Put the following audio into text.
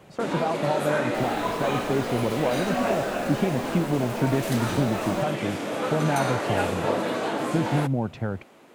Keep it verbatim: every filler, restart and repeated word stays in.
Sorts of alcohol there and flags. That was basically what it was. It kind of became a cute little tradition between the two countries. Well, now they're solving it. There's no more territory.